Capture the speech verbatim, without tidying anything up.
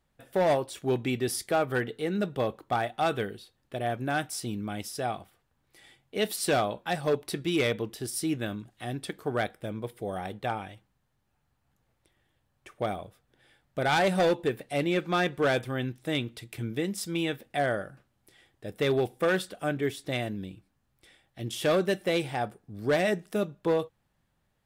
faults will be discovered in the book by others that I have not seen myself. If so, I hope to be able to see them and to correct them before I die. twelve. But I hope if any of my brethren think to convince me of error, that they will first understand me, and show that they have read the book